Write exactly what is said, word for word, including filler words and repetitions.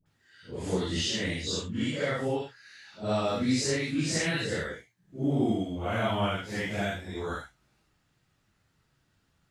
before you change. So be careful. Uh, be safe. Be sanitary. Ooh, I don't want to take that anywhere.